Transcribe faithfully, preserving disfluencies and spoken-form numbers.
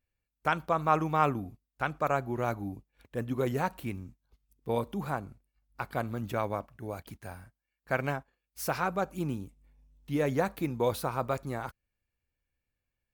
tanpa malu-malu, tanpa ragu-ragu, dan juga yakin bahwa Tuhan akan menjawab doa kita. Karena sahabat ini, dia yakin bahwa sahabatnya